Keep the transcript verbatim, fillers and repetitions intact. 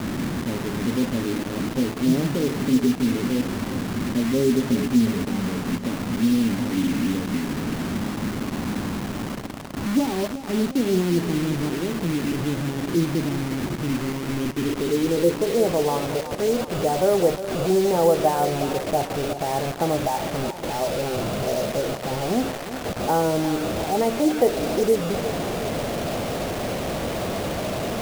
Jadi tadi untuk untuk tinggi-tinggi itu ada itu tinggi ini ya ayo tu yang kita nak buat ya itu You know, there certainly is a long history together with, we know about and we discussed with that, and some of that comes out in uh, certain songs. Um, and I think that it is